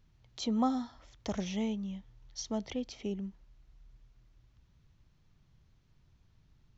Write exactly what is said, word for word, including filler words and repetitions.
тьма вторжение смотреть фильм